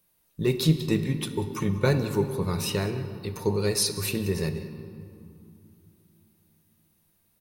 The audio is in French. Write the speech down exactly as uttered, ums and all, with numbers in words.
L'équipe débute au plus bas niveau provincial et progresse au fil des années.